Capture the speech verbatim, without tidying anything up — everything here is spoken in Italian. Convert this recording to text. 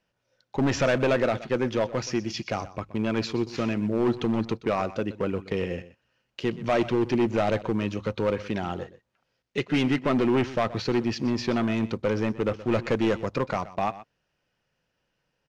come sarebbe la grafica del gioco a sedici K, quindi a risoluzione molto molto più alta di quello che, che vai tu a utilizzare come giocatore finale. E quindi quando lui fa questo ridimensionamento, per esempio da Full H D a quattro K,